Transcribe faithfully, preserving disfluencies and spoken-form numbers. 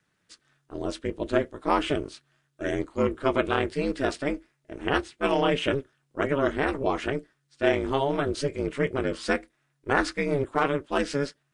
Unless people take precautions. They include COVID nineteen testing, enhanced ventilation, regular hand washing, staying home and seeking treatment if sick, masking in crowded places,